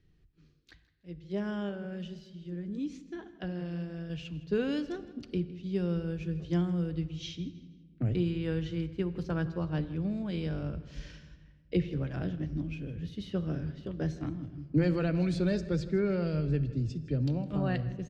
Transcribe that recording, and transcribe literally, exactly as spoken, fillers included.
Eh bien, euh, je suis violoniste, euh, chanteuse, et puis euh, je viens euh, de Vichy. Oui. Et euh, j'ai été au conservatoire à Lyon, et, euh, et puis voilà, je, maintenant je, je suis sur, euh, sur le bassin. Mais voilà, Montluçonnaise, parce que euh, vous habitez ici depuis un moment. Ouais, c'est ça.